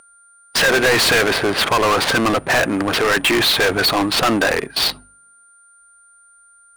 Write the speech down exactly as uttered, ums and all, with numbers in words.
Saturday services follow a similar pattern with a reduced service on Sundays.